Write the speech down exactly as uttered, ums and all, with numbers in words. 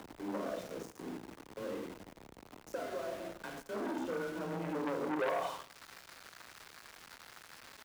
loves us to play. So, like, I'm still not sure how to handle what we are.